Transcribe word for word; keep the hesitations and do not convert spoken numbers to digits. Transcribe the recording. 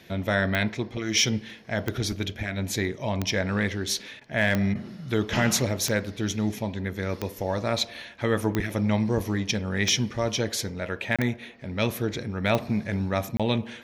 environmental pollution uh, because of the dependency on generators. Um, the council have said that there's no funding available for that. However, we have a number of regeneration projects in Letterkenny, in Milford, in Ramelton, in Rathmullen